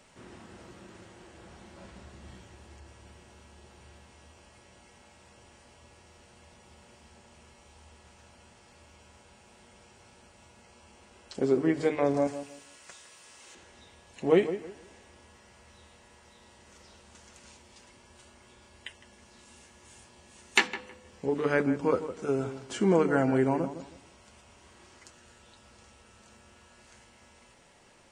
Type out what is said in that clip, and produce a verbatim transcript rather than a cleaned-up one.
Eseguirla. Voi? We'll go ahead and put the two milligram weight on it.